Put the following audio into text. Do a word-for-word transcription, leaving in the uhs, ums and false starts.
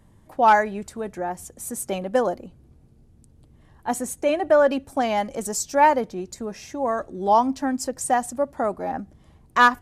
require you to address sustainability. A sustainability plan is a strategy to assure long-term success of a program after